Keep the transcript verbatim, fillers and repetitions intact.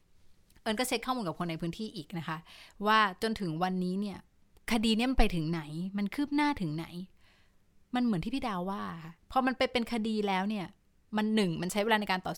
เอิญก็เช็คข้อมูลกับคนในพื้นที่อีกนะคะว่าจนถึงวันนี้เนี่ยคดีนี้มันไปถึงไหนมันคืบหน้าถึงไหนมันเหมือนที่พี่ดาวว่าพอมันไปเป็นคดีแล้วเนี่ยมันหนึ่งมันใช้เวลาในการต่อ